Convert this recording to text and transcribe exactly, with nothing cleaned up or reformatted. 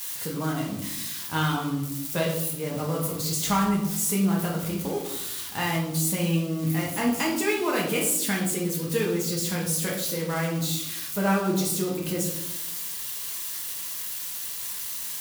to learn. Um, but yeah, a lot of it was just trying to sing like other people and seeing and, and, and doing what I guess trained singers will do is just trying to stretch their range. But I would just do it because